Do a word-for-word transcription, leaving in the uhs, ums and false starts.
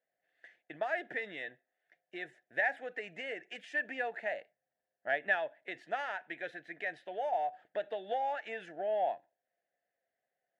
In my opinion, if that's what they did, it should be okay. Right? Now, it's not because it's against the law, but the law is wrong.